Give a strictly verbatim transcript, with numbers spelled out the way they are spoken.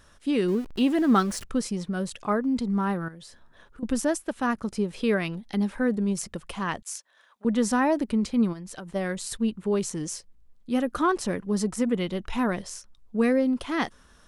Few, even amongst Pussy's most ardent admirers, who possess the faculty of hearing and have heard the music of cats, would desire the continuance of their sweet voices. Yet a concert was exhibited at Paris, wherein cats